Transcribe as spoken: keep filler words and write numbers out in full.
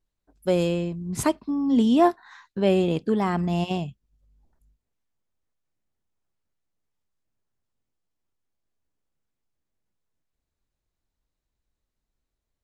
về sách lý á, về để tôi làm nè.